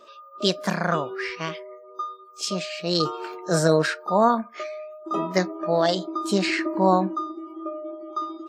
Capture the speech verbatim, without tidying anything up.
Петруша, чеши за ушком, да пой тишком.